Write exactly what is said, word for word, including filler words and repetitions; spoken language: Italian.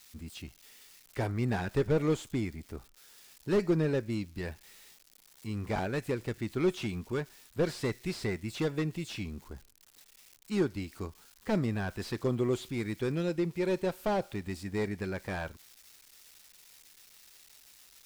Camminate per lo Spirito. Leggo nella Bibbia, in Galati al capitolo cinque, versetti sedici a venticinque. Io dico, camminate secondo lo Spirito e non adempirete affatto i desideri della carne.